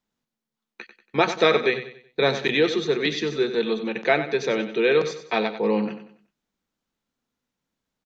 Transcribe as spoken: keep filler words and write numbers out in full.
Más tarde, transfirió sus servicios desde los mercantes aventureros a la corona.